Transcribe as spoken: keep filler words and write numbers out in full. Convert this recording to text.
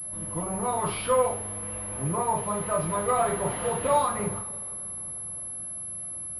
con un nuovo show, un nuovo fantasmagorico fotonico